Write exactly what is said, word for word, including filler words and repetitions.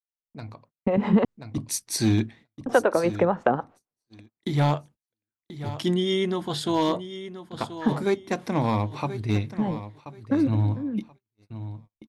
なんか、5つ、つ場所とか見つけました？いや、お気に入りの場所は、なんか僕が行ってやったのはパブで、はい。そうんうんの、うん。いその